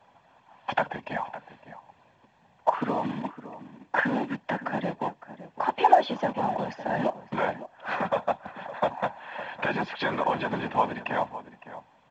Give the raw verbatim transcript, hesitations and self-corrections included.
부탁드릴게요. 부탁드릴게요. 그럼, 그럼, 그거 부탁하려고 커피 마시자고 한 거였어요? 네. 대신 숙제는 언제든지 도와드릴게요. 도와드릴게요.